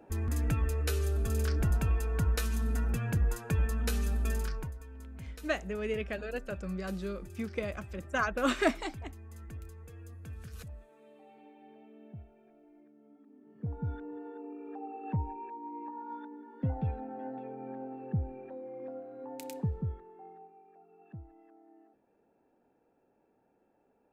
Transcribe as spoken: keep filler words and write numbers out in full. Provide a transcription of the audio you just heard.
Beh, devo dire che allora è stato un viaggio più che apprezzato.